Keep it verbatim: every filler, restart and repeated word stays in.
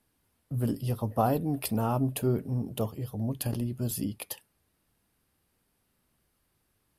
Will ihre beiden Knaben töten, doch ihre Mutterliebe siegt.